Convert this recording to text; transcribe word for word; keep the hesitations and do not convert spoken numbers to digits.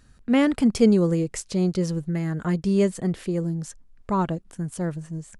Man continually exchanges with man ideas and feelings, products and services.